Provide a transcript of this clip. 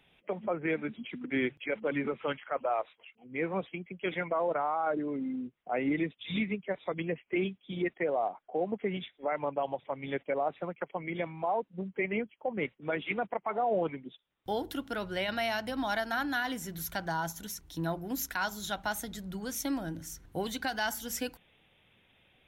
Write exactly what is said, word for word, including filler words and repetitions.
estão fazendo esse tipo de, de atualização de cadastro. Mesmo assim, tem que agendar horário e aí eles dizem que as famílias têm que ir até lá. Como que a gente vai mandar uma família até lá, sendo que a família mal não tem nem o que comer? Imagina para pagar ônibus. Outro problema é a demora na análise dos cadastros, que em alguns casos já passa de duas semanas, ou de cadastros recursos.